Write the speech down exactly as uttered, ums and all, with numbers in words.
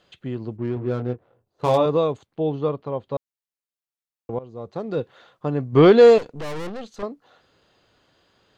bir yıldı bu yıl yani. Sahada futbolcular taraftar var zaten de hani böyle davranırsan